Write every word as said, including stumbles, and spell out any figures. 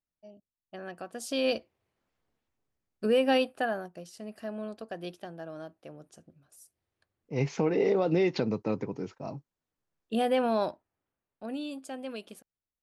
いや、なんか私、上が行ったらなんか一緒に買い物とかできたんだろうなって思っちゃいます。え、それは姉ちゃんだったらってことですか？いや、でも、お兄ちゃんでも行けそう。